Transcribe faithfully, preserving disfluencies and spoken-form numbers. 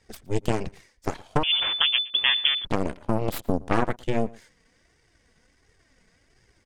this weekend. It's a home homeschool barbecue.